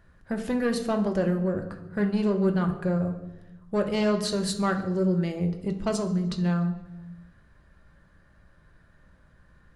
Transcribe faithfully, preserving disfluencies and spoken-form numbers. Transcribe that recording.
Her fingers fumbled at her work. Her needle would not go. What ailed so smart a little maid? It puzzled me to know.